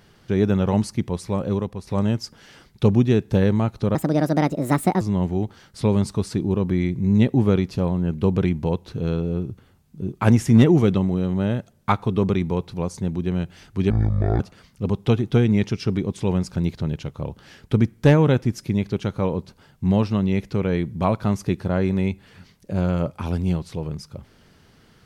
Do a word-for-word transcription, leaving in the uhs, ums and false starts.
že jeden rómsky posla, europoslanec, to bude téma, ktorá sa bude rozoberať zase a znovu. Slovensko si urobí neuveriteľne dobrý bod. Ani si neuvedomujeme, ako dobrý bod vlastne budeme, budeme mať, lebo to, to je niečo, čo by od Slovenska nikto nečakal. To by teoreticky niekto čakal od možno niektorej balkánskej krajiny, ale nie od Slovenska.